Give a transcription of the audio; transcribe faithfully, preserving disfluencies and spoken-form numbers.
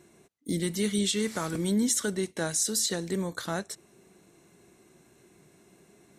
Il est dirigé par le ministre d'État social-démocrate,